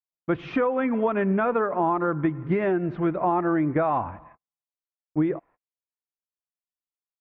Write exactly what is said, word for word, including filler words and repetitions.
But showing one another honor begins with honoring God. We